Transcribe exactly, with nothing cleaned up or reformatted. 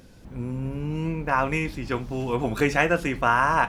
อืมดาวนี่สีชมพูเออผมเคยใช้แต่สีฟ้า